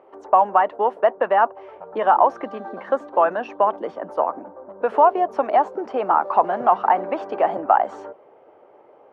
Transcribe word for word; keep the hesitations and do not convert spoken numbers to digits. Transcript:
Weihnachtsbaumweitwurf-Wettbewerb ihre ausgedienten Christbäume sportlich entsorgen. Bevor wir zum ersten Thema kommen, noch ein wichtiger Hinweis.